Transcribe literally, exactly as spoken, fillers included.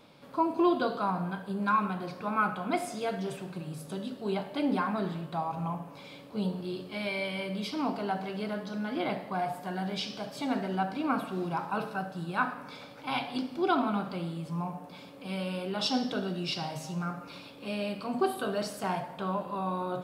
Concludo con in nome del tuo amato Messia Gesù Cristo, di cui attendiamo il ritorno. Quindi eh, diciamo che la preghiera giornaliera è questa: la recitazione della prima sura Al-Fatiha e il puro monoteismo, eh, la centododicesima. E con questo versetto oh,